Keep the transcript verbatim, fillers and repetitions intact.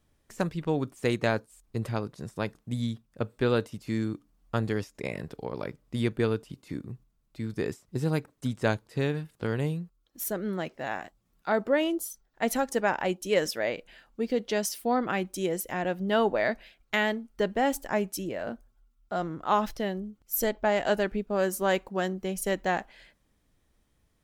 Some people would say that's intelligence, like the ability to understand or like the ability to do this. Is it like deductive learning? Something like that. Our brains, I talked about ideas, right? We could just form ideas out of nowhere, and the best idea um often said by other people is like when they said that